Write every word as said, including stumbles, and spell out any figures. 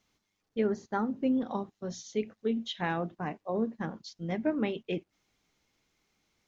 He was something of a sickly child by all accounts, never made it.